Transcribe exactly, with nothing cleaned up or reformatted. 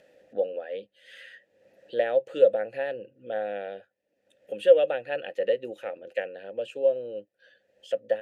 วงไว้แล้วเผื่อบางท่านมาผมเชื่อว่าบางท่านอาจจะได้ดูข่าวเหมือนกันนะครับว่าช่วงสัปดาห์